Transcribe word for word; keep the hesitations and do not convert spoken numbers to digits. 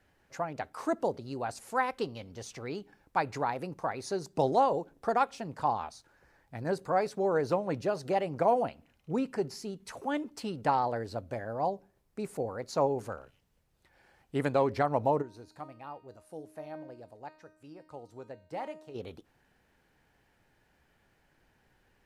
trying to cripple the U S fracking industry by driving prices below production costs. And this price war is only just getting going. We could see twenty dollars a barrel before it's over. Even though General Motors is coming out with a full family of electric vehicles with a dedicated